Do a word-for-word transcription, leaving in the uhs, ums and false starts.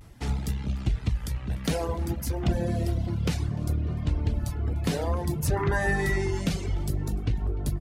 Come to me, come to me.